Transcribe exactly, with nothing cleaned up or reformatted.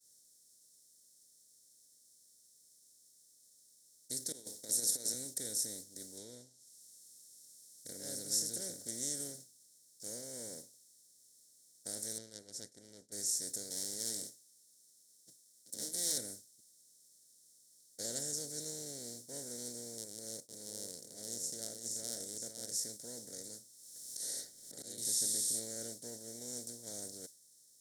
Então, passas fazendo o que assim? De boa? Era mais é, ou menos tranquilo. Tô. Tava vendo um negócio aqui no meu P C também, e aí? O que era? Era resolvendo um problema do. Ao inicializar ele, aparecia um problema. Aí percebi que não era um problema do hardware.